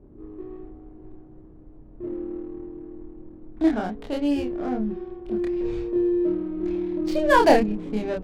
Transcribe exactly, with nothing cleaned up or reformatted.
Aha, czyli... Um, okej. Okay. Czyli nadal nic nie wiadomo.